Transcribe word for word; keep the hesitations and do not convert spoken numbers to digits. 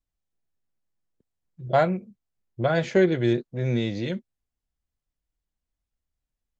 Ben ben şöyle bir dinleyiciyim.